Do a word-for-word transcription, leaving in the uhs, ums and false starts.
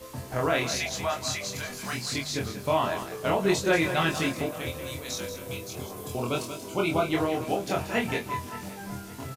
Parade six one six two three six seven five. And on this day in nineteen fourteen, the U S Open men's tournament, twenty-one-year-old Walter Hagen